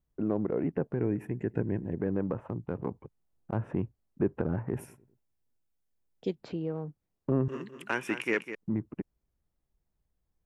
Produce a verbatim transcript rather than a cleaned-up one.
el nombre ahorita, pero dicen que también ahí venden bastante ropa. Así, de trajes. Qué chido. Mm, Así que mi